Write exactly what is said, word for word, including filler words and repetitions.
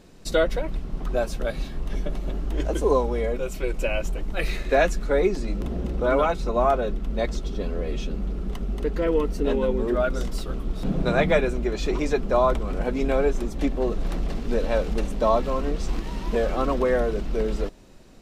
Star Trek? That's right. That's a little weird. That's fantastic. That's crazy. But I watched a lot of Next Generation. That guy wants to know why we're driving in circles. No, that guy doesn't give a shit. He's a dog owner. Have you noticed these people that have these dog owners? They're unaware that there's a